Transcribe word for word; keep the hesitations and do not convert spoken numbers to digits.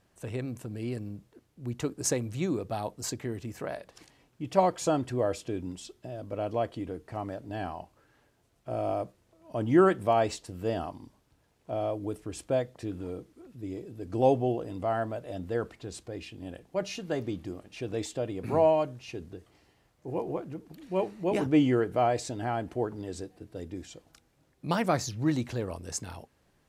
for him, for me, and we took the same view about the security threat. You talk some to our students, uh, but I'd like you to comment now uh, on your advice to them uh, with respect to the, the, the global environment and their participation in it. What should they be doing? Should they study abroad? Should they, what, what, what, what yeah. would be your advice, and how important is it that they do so? My advice is really clear on this now.